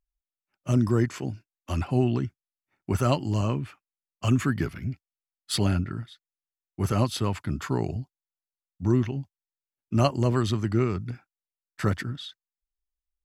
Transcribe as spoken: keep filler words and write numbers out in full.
ungrateful, unholy, without love, unforgiving, slanderous, without self-control, brutal, not lovers of the good, treacherous,